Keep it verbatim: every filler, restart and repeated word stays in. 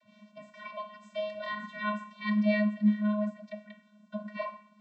It's kind of the same as drafts can dance and how is it different? Okay.